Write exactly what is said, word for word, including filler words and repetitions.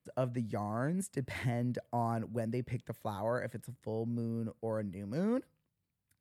of the yarns depend on when they pick the flower, if it's a full moon or a new moon.